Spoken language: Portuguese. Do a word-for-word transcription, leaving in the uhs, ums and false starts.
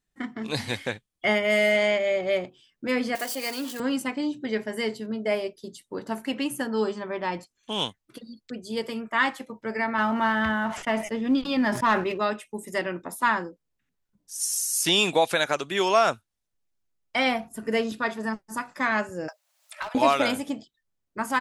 É... Meu, já tá chegando em junho, sabe o que a gente podia fazer? Eu tive uma ideia aqui, tipo, eu só fiquei pensando hoje, na verdade, Hum, que a gente podia tentar, tipo, programar uma festa junina, sabe? Igual, tipo, fizeram ano passado. sim, igual foi na casa do Bill lá? É, só que daí a gente pode fazer na nossa casa. A única diferença Bora. é que na sua